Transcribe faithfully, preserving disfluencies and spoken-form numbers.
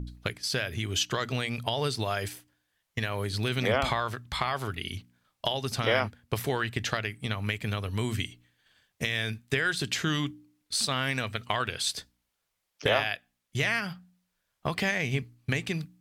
like I said, he was struggling all his life. You know, he's living yeah. in par- poverty all the time yeah. before he could try to, you know, make another movie. And there's a true sign of an artist that, yeah, yeah okay, he making